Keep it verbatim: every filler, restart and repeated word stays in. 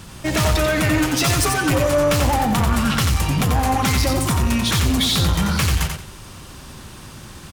到这人间做牛马，我理想四处杀。